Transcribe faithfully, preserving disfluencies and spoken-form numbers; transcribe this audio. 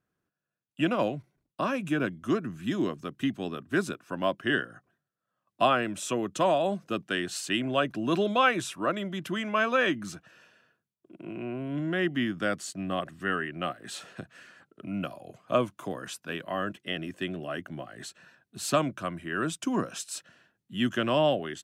You know, I get a good view of the people that visit from up here. I'm so tall that they seem like little mice running between my legs. Maybe that's not very nice. No, of course they aren't anything like mice. Some come here as tourists. You can always